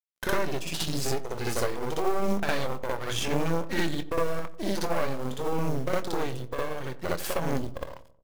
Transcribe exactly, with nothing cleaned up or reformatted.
Code est utilisé pour des aérodromes, aéroports régionaux, héliports, hydro-aérodromes, bateaux héliports et plateformes héliports.